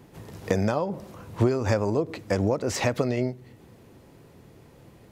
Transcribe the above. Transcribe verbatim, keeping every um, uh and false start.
And now we'll have a look at what is happening